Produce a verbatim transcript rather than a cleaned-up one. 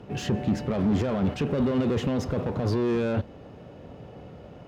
szybkich, sprawnych działań. Przykład Dolnego Śląska pokazuje